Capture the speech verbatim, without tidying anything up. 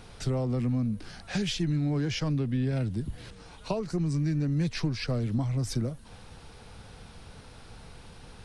Hatıralarımın, her şeyimin o yaşandığı bir yerdi. Halkımızın dilinde meçhul şair Mahrasıyla